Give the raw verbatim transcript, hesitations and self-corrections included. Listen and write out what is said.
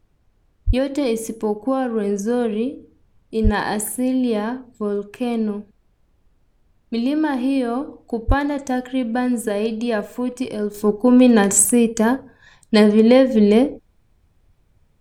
Yote isipokuwa Rwenzori ina asili ya volkeno. Milima hiyo kupanda takriban zaidi ya futi elfu kumi na sita na vile vile